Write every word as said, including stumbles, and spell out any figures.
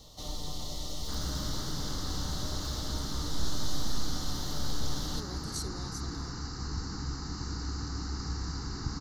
私はその